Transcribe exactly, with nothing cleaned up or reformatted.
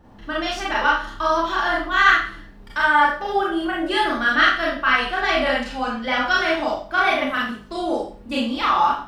มันไม่ใช่แบบว่าอ๋อเผอิญว่าตู้นี้มันยื่นออกมามากเกินไปก็เลยเดินชนแล้วก็เลยหกก็เลยเป็นความผิดตู้อย่างนี้หรอ